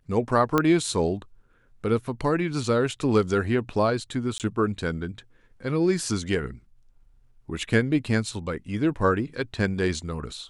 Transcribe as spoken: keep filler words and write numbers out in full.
No property is sold, but if a party desires to live there, he applies to the superintendent and a lease is given, which can be canceled by either party at ten days' notice.